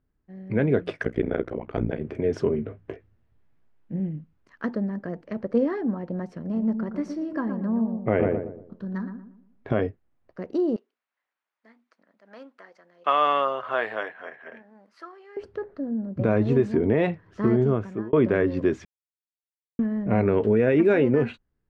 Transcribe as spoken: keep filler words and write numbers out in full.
う何がきっん。かけになるかわかんないんでね、そういうのって。うん。あとなんか、やっぱ出会いもありますよね。なんか私以外のはい。大人はい。とか、いい、なんていうの、メンターじゃないあですけど、あ、はいはいはいはうんい。うん、そういう人との出大事ですよ会いもね。そう大いうのはす事かなっごいて思う。大事です。うあの、ん。親以外の人